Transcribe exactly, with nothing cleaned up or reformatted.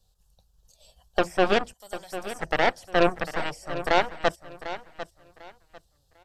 Els seients poden estar separats per un passadís central per central per